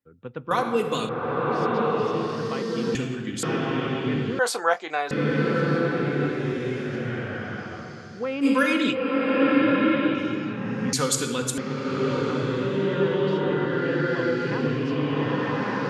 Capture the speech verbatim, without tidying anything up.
But the Broadway bug. There are some recognized. Wayne Brady. He's hosted Let's Make.